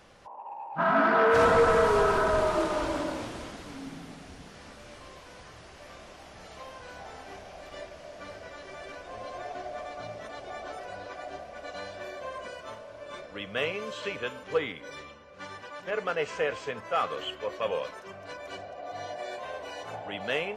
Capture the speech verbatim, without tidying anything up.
Remain seated, please. Permanecer sentados, por favor. Remain